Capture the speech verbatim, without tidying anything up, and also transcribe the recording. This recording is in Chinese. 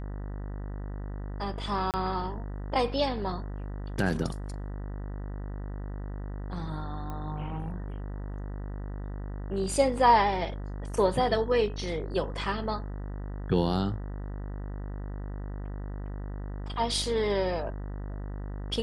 那它带电吗？带的。啊、呃，你现在所在的位置有它吗？有啊。它是平